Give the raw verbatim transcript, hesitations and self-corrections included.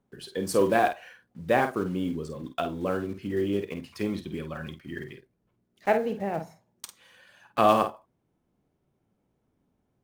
And so that that for me was a, a learning period and continues to be a learning period. How did he pass? Uh,